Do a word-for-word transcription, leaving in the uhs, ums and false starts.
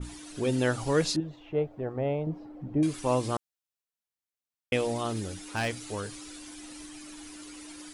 When their horses shake their manes, dew falls on, hail on the high fort.